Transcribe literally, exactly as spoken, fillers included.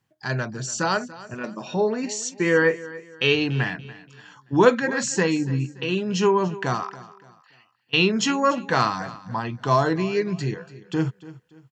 and of the Son, and of the Holy Spirit. Amen. We're going to say the angel of God. Angel of God, my guardian dear, to